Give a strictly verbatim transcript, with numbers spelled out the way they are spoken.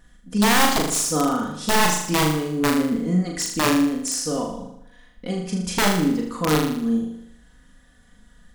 The abbot saw he was dealing with an inexperienced soul, and continued accordingly.